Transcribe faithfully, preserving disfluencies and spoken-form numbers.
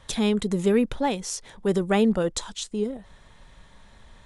came to the very place where the rainbow touched the earth.